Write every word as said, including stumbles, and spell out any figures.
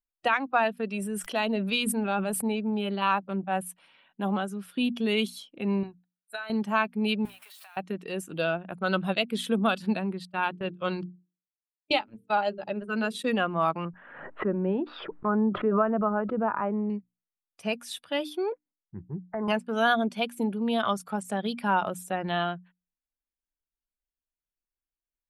dankbar für dieses kleine Wesen war, was neben mir lag und was nochmal so friedlich in seinen Tag neben mir gestartet ist oder erstmal nochmal weggeschlummert und dann gestartet. Und ja, es war also ein besonders schöner Morgen für mich. Und wir wollen aber heute über einen Text sprechen, mhm. einen ganz besonderen Text, den du mir aus Costa Rica, aus deiner